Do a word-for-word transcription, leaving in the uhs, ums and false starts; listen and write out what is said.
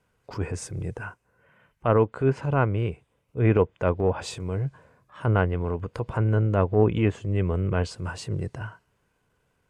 구했습니다. 바로 그 사람이 의롭다고 하심을 하나님으로부터 받는다고 예수님은 말씀하십니다.